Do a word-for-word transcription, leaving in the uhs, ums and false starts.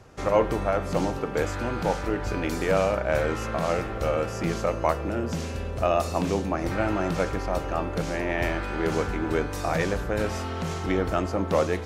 Proud to have some of the best known corporates in India as our uh, C S R partners. Uh, हम लोग Mahindra and Mahindra के साथ काम कर रहे हैं. We are working with I L F S. We have done some projects